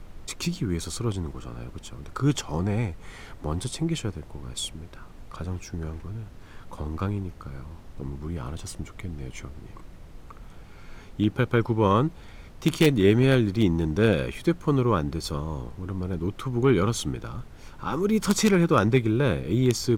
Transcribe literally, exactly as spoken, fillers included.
지키기 위해서 쓰러지는 거잖아요. 그렇죠? 근데 그 전에 먼저 챙기셔야 될 것 같습니다. 가장 중요한 거는 건강이니까요. 너무 무리 안 하셨으면 좋겠네요, 주영님. 이팔팔구 번 티켓 예매할 일이 있는데 휴대폰으로 안 돼서 오랜만에 노트북을 열었습니다. 아무리 터치를 해도 안 되길래 에이에스